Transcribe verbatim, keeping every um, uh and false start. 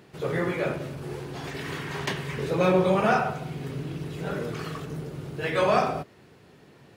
So here we go. Is the level going up? Did it go up?